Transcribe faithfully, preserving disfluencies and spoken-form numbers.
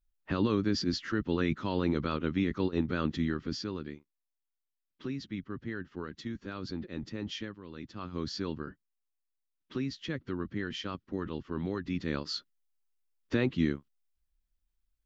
Hello, this is triple A calling about a vehicle inbound to your facility. Please be prepared for a two thousand ten Chevrolet Tahoe Silver. Please check the repair shop portal for more details. Thank you.